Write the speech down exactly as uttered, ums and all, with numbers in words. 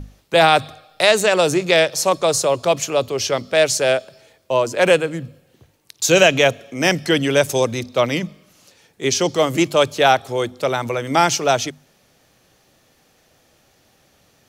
Tehát ezzel az ige szakasszal kapcsolatosan persze az eredeti szöveget nem könnyű lefordítani, és sokan vitatják, hogy talán valami másolási